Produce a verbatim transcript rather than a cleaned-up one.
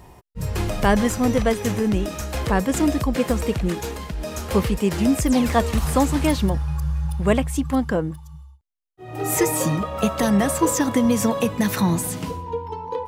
Pas besoin de base de données, pas besoin de compétences techniques. Profitez d'une semaine gratuite sans engagement. Wallaxy point com. Ceci est un ascenseur de maison Etna France.